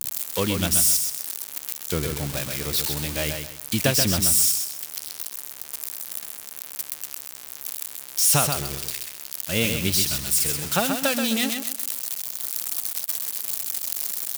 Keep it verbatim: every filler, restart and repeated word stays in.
おります。それでは今回もよろしくお願いいたします。さあ、ということで映画「メッシ」なんですけれども、簡単にね